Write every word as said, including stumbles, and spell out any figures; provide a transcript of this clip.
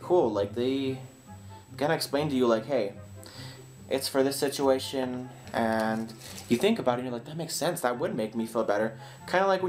cool. Like, they kind of explain to you, like, hey, it's for this situation, and you think about it and you're like, that makes sense, that would make me feel better. Kind of like when